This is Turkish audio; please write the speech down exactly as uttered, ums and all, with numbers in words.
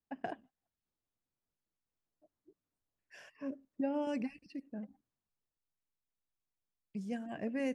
Ya, gerçekten. Ya, evet.